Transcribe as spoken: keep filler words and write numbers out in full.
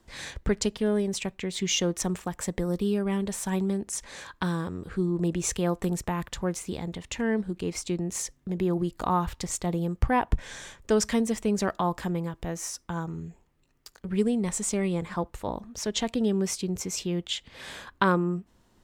particularly instructors who showed some flexibility around assignments, um, who maybe scaled things back towards the end of term, who gave students maybe a week off to study and prep. Those kinds of things are all coming up as um, really necessary and helpful. So checking in with students is huge. Um,